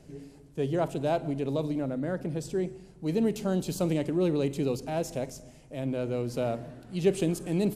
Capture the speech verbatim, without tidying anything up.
The year after that, we did a lovely unit on American history. We then returned to something I could really relate to, those Aztecs and uh, those uh, Egyptians, and then